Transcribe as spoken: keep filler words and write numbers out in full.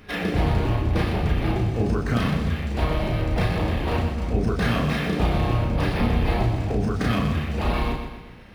Overcome. Overcome. Overcome.